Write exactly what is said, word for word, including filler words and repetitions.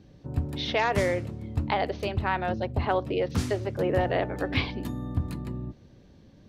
shattered, and at the same time I was like the healthiest physically that I've ever been.